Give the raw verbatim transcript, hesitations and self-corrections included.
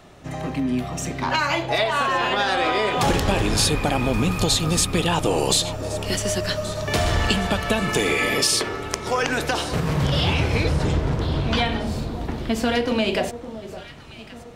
Porque mi hijo se casa. ¡Ay, ¡esa madre! Prepárense para momentos inesperados. ¿Qué haces acá? Impactantes. Joel no está. Ya no. Es hora de tu medicación.